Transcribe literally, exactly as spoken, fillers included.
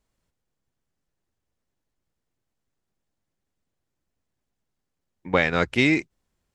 Bueno, aquí